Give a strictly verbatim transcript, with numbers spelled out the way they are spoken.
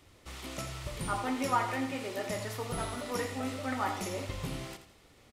आपण जे वाटण केलेलं त्याच्यासोबत आपण थोडे पोळी पण वाटले.